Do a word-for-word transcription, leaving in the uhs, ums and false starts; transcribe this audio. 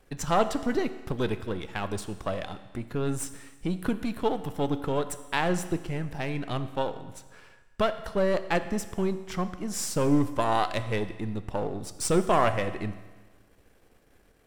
It's hard to predict politically how this will play out because he could be called before the courts as the campaign unfolds. But Claire, at this point, Trump is so far ahead in the polls, so far ahead in